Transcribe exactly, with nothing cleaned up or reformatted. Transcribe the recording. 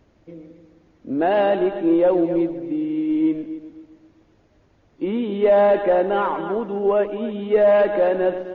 مالك يوم الدين إياك نعبد وإياك نستعين